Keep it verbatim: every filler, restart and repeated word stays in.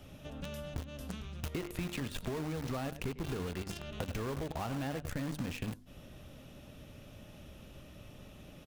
It features four-wheel drive capabilities, a durable automatic transmission,